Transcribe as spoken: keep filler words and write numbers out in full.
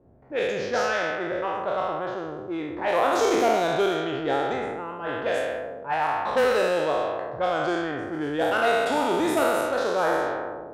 This giant is not the mission in Cairo. I'm sure you come and join me here. These are my guests. I have called them over. Come and join me in the studio here. And I told you, these are the special guys.